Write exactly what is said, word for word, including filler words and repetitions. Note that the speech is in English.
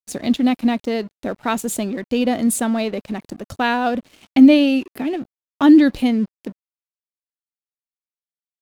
are internet connected. They're processing your data in some way. They connect to the cloud, and they kind of underpin the